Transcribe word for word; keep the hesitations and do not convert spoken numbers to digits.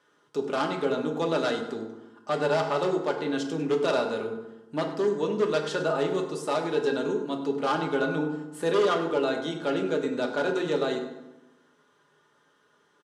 ಮತ್ತು ಪ್ರಾಣಿಗಳನ್ನು ಕೊಲ್ಲಲಾಯಿತು. ಅದರ ಹಲವು ಪಟ್ಟಿನಷ್ಟು ಮೃತರಾದರು ಮತ್ತು ಒಂದು ಲಕ್ಷದ ಐವತ್ತು ಸಾವಿರ ಜನರು ಮತ್ತು ಪ್ರಾಣಿಗಳನ್ನು ಸೆರೆಯಾಳುಗಳಾಗಿ ಕಳಿಂಗದಿಂದ ಕರೆದೊಯ್ಯಲಾಯಿತು.